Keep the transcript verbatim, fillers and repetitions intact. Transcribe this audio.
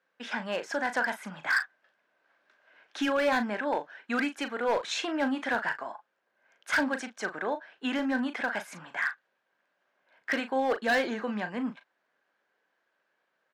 향해 쏟아져 갔습니다. 기호의 안내로 요리집으로 쉰 명이 들어가고 창고집 쪽으로 일흔 명이 들어갔습니다. 그리고 열일곱 명은